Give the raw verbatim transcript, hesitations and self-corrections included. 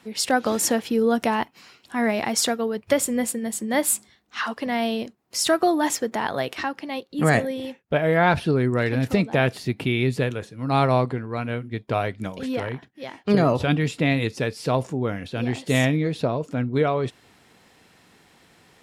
your struggles. So if you look at, all right, I struggle with this and this and this and this, how can I struggle less with that? Like, how can I easily... Right. But you're absolutely right. And I think that. that's the key is that, listen, we're not all going to run out and get diagnosed, yeah, right? Yeah. So no. It's understanding, it's that self-awareness, understanding yes. yourself. And we always...